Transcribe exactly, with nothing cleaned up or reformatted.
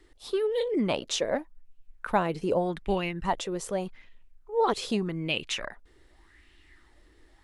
"Human nature?" cried the old boy impetuously. "What human nature?"